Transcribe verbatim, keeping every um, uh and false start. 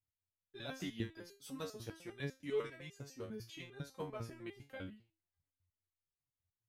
Las siguientes son asociaciones y organizaciones chinas con base en Mexicali.